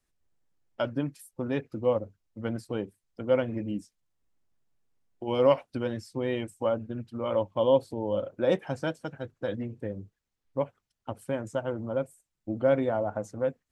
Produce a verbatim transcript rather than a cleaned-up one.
قدمت في كلية تجارة في بني سويف، تجارة إنجليزي. ورحت بني سويف وقدمت الورقة وخلاص، ولقيت حاسبات فتحت التقديم تاني. رحت حرفيا ساحب الملف وجري على حاسبات